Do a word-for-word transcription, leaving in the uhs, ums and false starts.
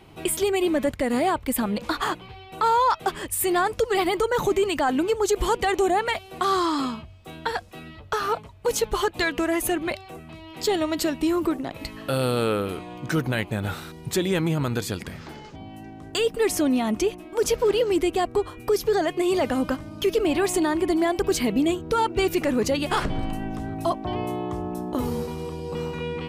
इसलिए मेरी मदद कर रहा है आपके सामने। आ, आ, सिनान तुम रहने दो, मैं खुद ही निकाल लूंगी। मुझे बहुत दर्द हो रहा है। मैं आ, आ, आ, मुझे बहुत दर्द हो रहा है सर में। चलो मैं चलती हूँ। Good night. गुड नाइट नैना। चलिए अम्मी हम अंदर चलते हैं। एक मिनट सोनिया आंटी, मुझे पूरी उम्मीद है कि आपको कुछ भी गलत नहीं लगा होगा, क्योंकि मेरे और सिनान के दरमियान तो कुछ है भी नहीं। तो आप बेफिक्र हो जाइए।